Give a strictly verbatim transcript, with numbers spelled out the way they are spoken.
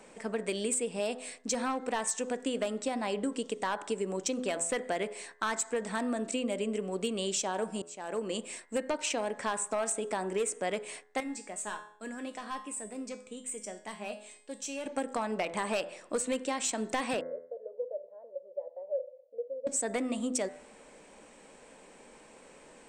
खबर दिल्ली से है, जहां उपराष्ट्रपति वेंकैया नायडू की किताब के विमोचन के अवसर पर आज प्रधानमंत्री नरेंद्र मोदी ने इशारों ही इशारों में विपक्ष और खासतौर से कांग्रेस पर तंज कसा। उन्होंने कहा कि सदन जब ठीक से चलता है तो चेयर पर कौन बैठा है, उसमें क्या क्षमता है, इस पर लोगों का ध्यान नहीं जाता है, लेकिन जब सदन नहीं चलता